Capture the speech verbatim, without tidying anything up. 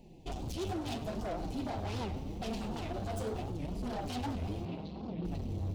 ที่ทำงานกับผมที่บอกว่าไปทางไหนเราก็เจอแบบนี้คือเราแก้ปัญหายังไง